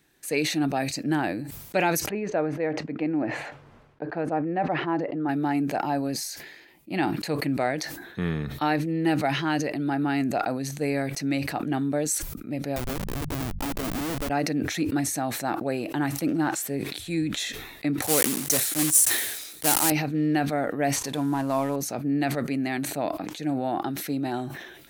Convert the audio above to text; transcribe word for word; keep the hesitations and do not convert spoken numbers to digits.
about it now. But I was pleased I was there to begin with, because I've never had it in my mind that I was, you know, token bird. Mm. I've never had it in my mind that I was there to make up numbers. Maybe I would. I don't know, but I didn't treat myself that way. And I think that's the huge, important difference, that I have never rested on my laurels. I've never been there and thought, do you know what, I'm female.